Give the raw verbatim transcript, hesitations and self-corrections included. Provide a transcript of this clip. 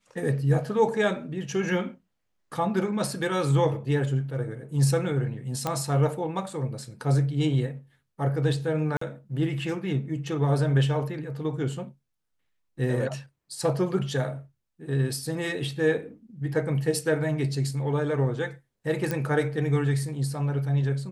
Evet, yatılı okuyan bir çocuğun kandırılması biraz zor diğer çocuklara göre. İnsanı öğreniyor. İnsan sarrafı olmak zorundasın. Kazık yiye yiye. Arkadaşlarınla bir iki yıl değil, üç yıl bazen beş altı yıl yatılı okuyorsun. E, Evet. Satıldıkça e, seni işte bir takım testlerden geçeceksin, olaylar olacak. Herkesin karakterini göreceksin, insanları tanıyacaksın.